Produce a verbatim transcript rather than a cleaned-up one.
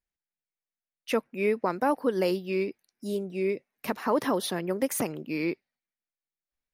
俗語還包括俚語、諺語及口頭常用的成語